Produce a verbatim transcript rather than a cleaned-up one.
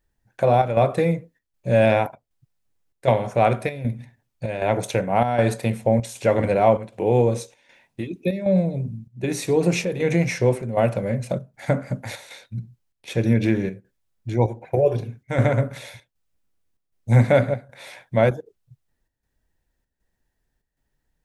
Claro, lá tem. é, então, claro, tem é, águas termais, tem fontes de água mineral muito boas. E tem um delicioso cheirinho de enxofre no ar também, sabe? Cheirinho de, de ovo podre. Mas